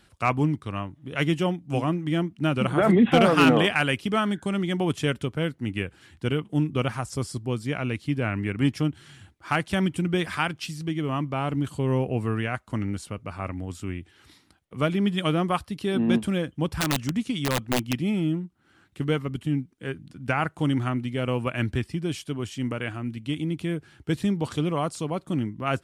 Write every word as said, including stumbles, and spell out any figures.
قبول میکنم. اگه جام واقعا میگم نداره حرف داره حمله الکی به هم میکنه، میگم بابا چرت و پرت میگه، داره اون داره حساس بازی الکی در میاره. ببین چون هر کی میتونه به هر چیزی بگه به من بر میخوره و اوور ریاکت کنه نسبت به هر موضوعی. ولی میدونی آدم وقتی که ام. بتونه ما تنها جوری که یاد میگیریم که بتونیم درک کنیم همدیگه رو و امپاتی داشته باشیم برای همدیگه، اینی که بتونیم با خیلی راحت صحبت کنیم و از